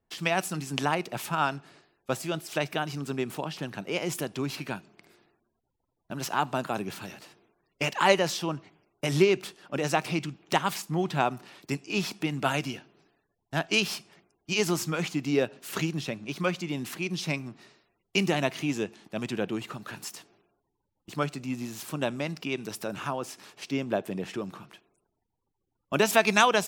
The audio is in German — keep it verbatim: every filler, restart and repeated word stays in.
Schmerzen und diesen Leid erfahren, was wir uns vielleicht gar nicht in unserem Leben vorstellen können. Er ist da durchgegangen. Wir haben das Abendmahl gerade gefeiert. Er hat all das schon erlebt und er sagt, hey, du darfst Mut haben, denn ich bin bei dir. Ja, ich, Jesus, möchte dir Frieden schenken. Ich möchte dir den Frieden schenken in deiner Krise, damit du da durchkommen kannst. Ich möchte dir dieses Fundament geben, dass dein Haus stehen bleibt, wenn der Sturm kommt. Und das war genau das,